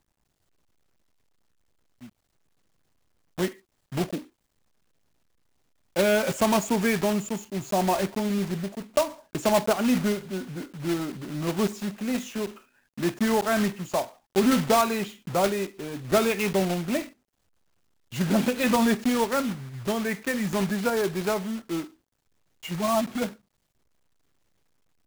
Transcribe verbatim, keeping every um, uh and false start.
Oui, beaucoup. Euh, ça m'a sauvé dans le sens où ça m'a économisé beaucoup de temps et ça m'a permis de, de, de, de, de me recycler sur les théorèmes et tout ça. Au lieu d'aller d'aller euh, galérer dans l'anglais, je galérais dans les théorèmes dans lesquels ils ont déjà, déjà vu eux. Tu vois un peu?